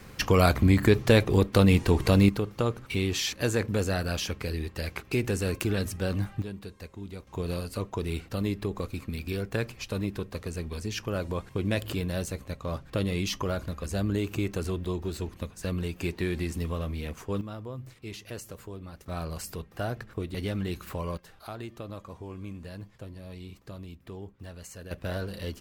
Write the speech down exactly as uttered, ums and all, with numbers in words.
iskolák működtek, ott tanítók tanítottak, és ezek bezárásra kerültek. kétezer-kilencben döntöttek úgy akkor az akkori tanítók, akik még éltek, és tanítottak ezekbe az iskolákba, hogy meg kéne ezeknek a tanyai iskoláknak az emlékét, az ott dolgozóknak az emlékét őrizni valamilyen formában, és ezt a formát választották, hogy egy emlékfalat állítanak, ahol minden tanyai tanító neve szerepel egy